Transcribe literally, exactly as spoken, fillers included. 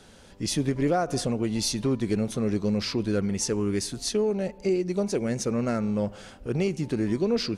Gli istituti privati sono quegli istituti che non sono riconosciuti dal Ministero dell'Istruzione e di conseguenza non hanno né i titoli riconosciuti